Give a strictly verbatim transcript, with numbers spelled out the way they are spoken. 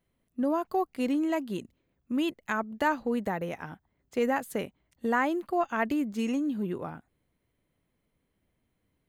ᱱᱚᱣᱟ ᱠᱚ ᱠᱤᱨᱤᱧ ᱞᱟᱹᱜᱤᱫ ᱢᱤᱫ ᱟᱯᱫᱟ ᱦᱩᱭ ᱫᱟᱲᱮᱭᱟᱜᱼᱟ ᱪᱮᱫᱟᱜ ᱥᱮ ᱞᱟᱭᱤᱱ ᱠᱚ ᱟᱹᱰᱤ ᱡᱤᱞᱤᱧ ᱦᱩᱭᱩᱜᱼᱟ ᱾